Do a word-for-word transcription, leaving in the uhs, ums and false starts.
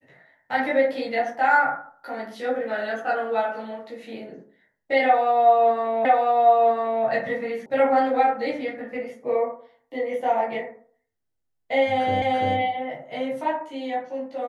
Anche perché in realtà, come dicevo prima, in realtà non guardo molto i film, però, però, e preferisco, però quando guardo i film preferisco delle saghe. Ok, ok. E, e infatti, appunto.